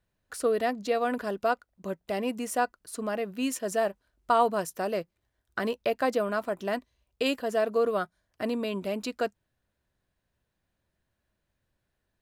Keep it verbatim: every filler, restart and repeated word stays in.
सोयऱ्यांक जेवण घालपाक भट्ट्यांनी दिसाक सुमार वीस हजार पाव भाजताले आनी एका जेवणाफाटल्यान एक हजार गोरवां आनी मेंढ्यांची कत्तल